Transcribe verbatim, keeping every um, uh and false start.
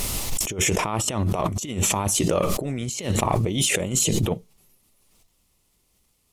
这是他向党禁发起的公民宪法维权行动。